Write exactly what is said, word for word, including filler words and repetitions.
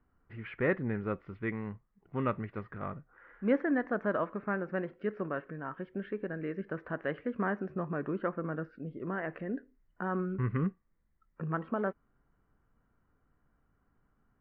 relativ spät in dem Satz, deswegen wundert mich das gerade. Mir ist in letzter Zeit aufgefallen, dass wenn ich dir zum Beispiel Nachrichten schicke, dann lese ich das tatsächlich meistens nochmal durch, auch wenn man das nicht immer erkennt. Ähm, mhm. Und manchmal lasse